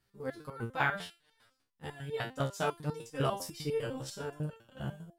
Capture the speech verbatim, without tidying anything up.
wordt het gewoon paars. Uh, ja, dat zou ik dan niet willen adviseren als, uh, uh,